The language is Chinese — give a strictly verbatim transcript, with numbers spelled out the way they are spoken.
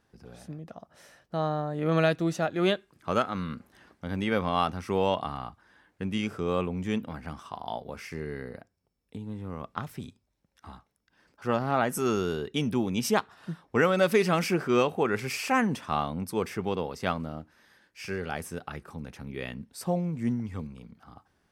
是的。那也我们来读一下留言。好的，嗯，我看第一位朋友啊，他说啊，任迪和龙君晚上好，我是应该就是阿飞啊。他说他来自印度尼西亚，我认为呢非常适合或者是擅长做吃播的偶像呢是来自 아이콘的成员송윤형님啊。